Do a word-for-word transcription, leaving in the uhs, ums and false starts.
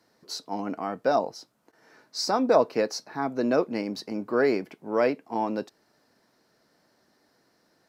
on our bells. Some bell kits have the note names engraved right on the